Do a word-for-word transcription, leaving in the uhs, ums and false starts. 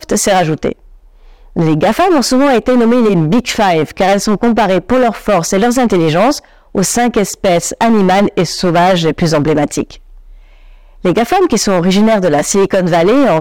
s'est rajouté. Les GAFAM ont souvent été nommés les Big Five car elles sont comparées pour leur force et leurs intelligences aux cinq espèces animales et sauvages les plus emblématiques. Les GAFAM, qui sont originaires de la Silicon Valley, ont